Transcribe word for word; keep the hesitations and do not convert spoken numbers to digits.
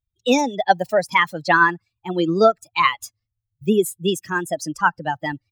end of the first half of John, and we looked at these these concepts and talked about them.